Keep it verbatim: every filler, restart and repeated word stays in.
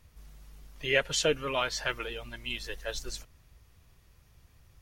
The episode relies heavily on the music as this